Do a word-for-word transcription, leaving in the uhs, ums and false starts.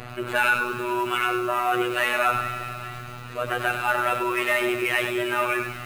تعبدوا مع الله غيره وتتقربوا إليه بأي نوع